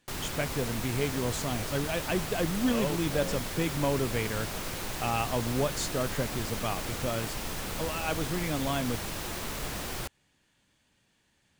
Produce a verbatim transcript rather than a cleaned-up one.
perspective and behavioral science. I, I, I really okay. believe that's a big motivator uh, of what Star Trek is about, because I was reading online with